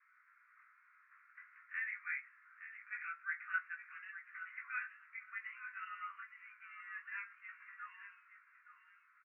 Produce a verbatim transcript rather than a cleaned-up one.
Anyway, anyway, uh, for context on it, you guys will be winning, uh, let's see, uh, napkins, so, so,